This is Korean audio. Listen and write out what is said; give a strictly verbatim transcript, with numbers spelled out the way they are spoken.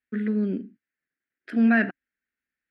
물론 정말